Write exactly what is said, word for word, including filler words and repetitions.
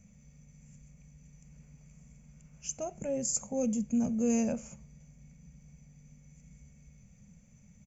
что происходит на гэф